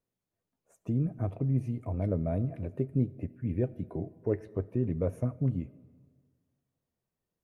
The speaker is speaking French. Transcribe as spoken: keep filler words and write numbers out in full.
Steen introduisit en Allemagne la technique des puits verticaux pour exploiter les bassins houillers.